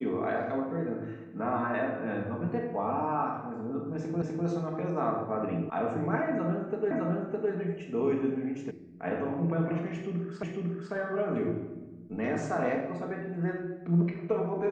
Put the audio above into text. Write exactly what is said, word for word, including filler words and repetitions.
Aí acaba perdendo. Na época, é, noventa e quatro, mais ou menos, eu comecei a colecionar pesado, quadrinho. Aí eu fui mais ou menos até, dois, mais ou menos até dois mil e vinte e dois, dois mil e vinte e três. Aí eu tava acompanhando praticamente tudo que, tudo que saiu no Brasil. Nessa época eu sabia te dizer tudo que estava acontecendo.